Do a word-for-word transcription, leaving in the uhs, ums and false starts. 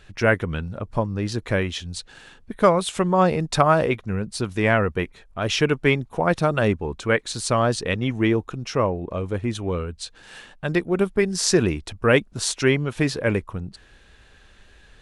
dragoman upon these occasions, because from my entire ignorance of the Arabic I should have been quite unable to exercise any real control over his words, and it would have been silly to break the stream of his eloquence.